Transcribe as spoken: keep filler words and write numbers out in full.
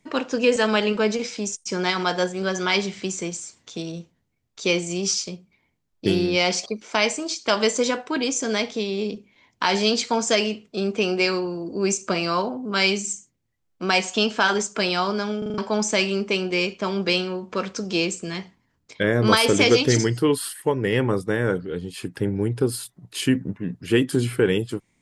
O português é uma língua difícil, né? Uma das línguas mais difíceis que, que existe. E Sim. acho que faz sentido. Talvez seja por isso, né, que a gente consegue entender o, o espanhol, mas, mas quem fala espanhol não, não consegue entender tão bem o português, né? É, a Mas nossa se a língua tem gente. muitos fonemas, né? A gente tem muitos jeitos diferentes